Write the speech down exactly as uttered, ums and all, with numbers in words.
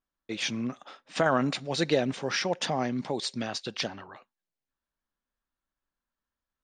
Farrand was again for a short time Postmaster General.